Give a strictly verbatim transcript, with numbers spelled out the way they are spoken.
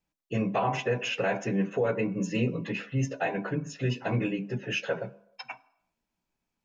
In Barmstedt streift sie den vorerwähnten See und durchfließt eine künstlich angelegte Fischtreppe.